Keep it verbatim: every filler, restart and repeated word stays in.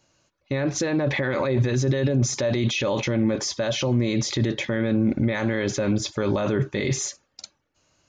Hansen apparently visited and studied children with special needs to determine mannerisms for Leatherface.